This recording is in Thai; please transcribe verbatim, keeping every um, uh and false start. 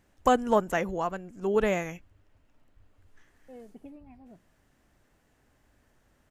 เปิ้ลหล่นใส่หัวมันรู้ได้ไงเออจะคิดยังไงว่าแบบ